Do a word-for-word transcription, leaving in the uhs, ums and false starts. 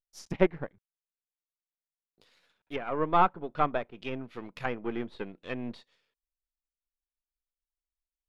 staggering. Yeah, a remarkable comeback again from Kane Williamson, and